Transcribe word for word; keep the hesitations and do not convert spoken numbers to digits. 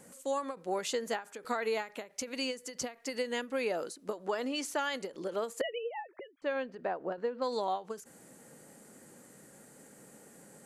perform abortions after cardiac activity is detected in embryos, but when he signed it, Little said he had concerns about whether the law was